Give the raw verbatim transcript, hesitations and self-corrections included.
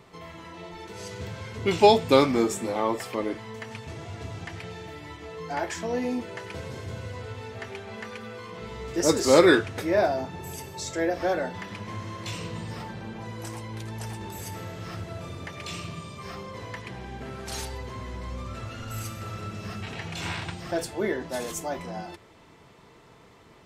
We've both done this now, it's funny. Actually... This That's is, better. Yeah. Straight up better. That's weird that it's like that.